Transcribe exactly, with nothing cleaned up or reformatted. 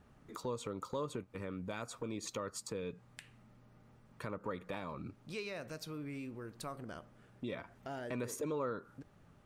closer and closer to him, that's when he starts to kind of break down. Yeah, yeah, that's what we were talking about. Yeah, uh, and a similar